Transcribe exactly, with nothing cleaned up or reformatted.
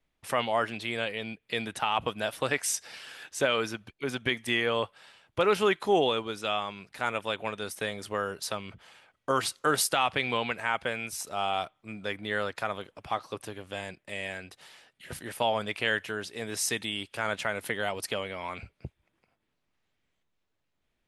from Argentina in in the top of Netflix. So it was a it was a big deal, but it was really cool. It was um kind of like one of those things where some earth earth stopping moment happens, uh, like near like kind of like apocalyptic event, and you're you're following the characters in the city, kind of trying to figure out what's going on.